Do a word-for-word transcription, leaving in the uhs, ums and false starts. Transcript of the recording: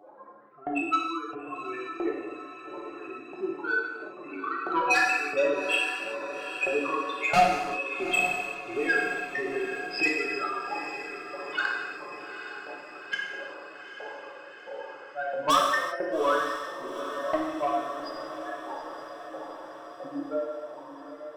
Mark the board.